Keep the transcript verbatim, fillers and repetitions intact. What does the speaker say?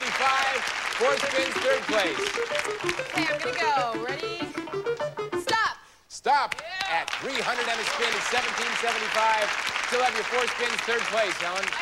Four spins, third place. Okay, I'm gonna go. Ready? Stop. Stop. Yeah. At three hundred and a spin is seventeen seventy-five. Still have your four spins, third place, Helen.